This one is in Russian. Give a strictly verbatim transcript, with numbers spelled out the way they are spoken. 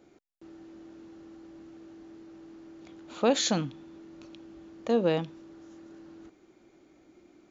фэшн тв